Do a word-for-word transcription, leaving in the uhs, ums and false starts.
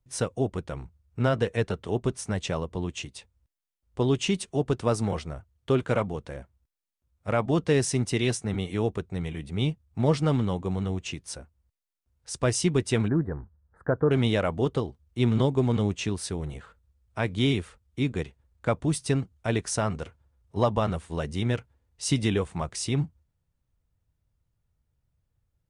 С опытом. Надо этот опыт сначала получить. Получить опыт возможно, только работая. Работая с интересными и опытными людьми, можно многому научиться. Спасибо тем людям, с которыми я работал и многому научился у них. Агеев Игорь, Капустин Александр, Лобанов Владимир, Сиделев Максим,